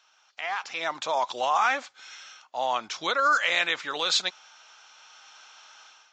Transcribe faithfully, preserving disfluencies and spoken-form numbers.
at Ham Talk Live on Twitter. And if you're listening